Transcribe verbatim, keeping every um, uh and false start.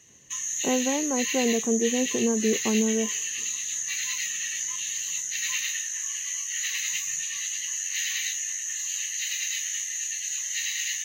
I am very mindful and the condition should not be onerous.